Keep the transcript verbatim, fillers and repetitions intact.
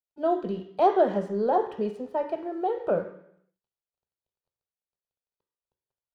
Nobody ever has loved me since I can remember.